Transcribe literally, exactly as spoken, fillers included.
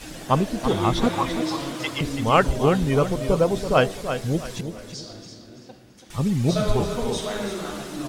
আমি কিন্তু আশা করি যে স্মার্ট হোম নিরাপত্তা ব্যবস্থায় মুখ আমি মুগ্ধ।